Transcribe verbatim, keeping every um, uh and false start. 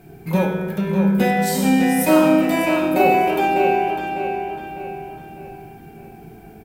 ご、ご、いち、さん